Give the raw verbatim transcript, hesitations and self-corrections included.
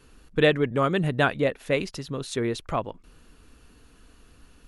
But Edward Norman had not yet faced his most serious problem.